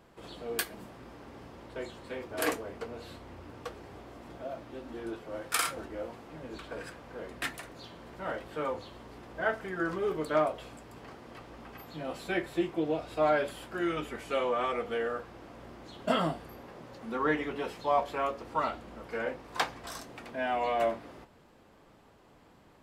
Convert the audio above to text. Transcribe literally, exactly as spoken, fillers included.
so we can take the tape out away from this. Uh, didn't do this right. There we go. Give me the tape. Great. Alright, so after you remove about you know six equal sized screws or so out of there, the radio just flops out the front. Okay. Now uh,